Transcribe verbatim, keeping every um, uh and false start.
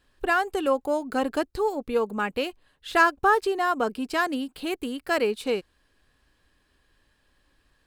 ઉપરાંત લોકો ઘરગથ્થુ ઉપયોગ માટે શાકભાજીના બગીચાની ખેતી કરે છે.